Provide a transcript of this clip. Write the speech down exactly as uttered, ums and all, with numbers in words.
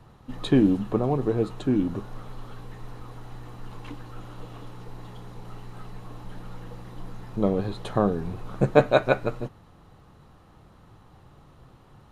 tube, but I wonder if it has tube. No, it has turn.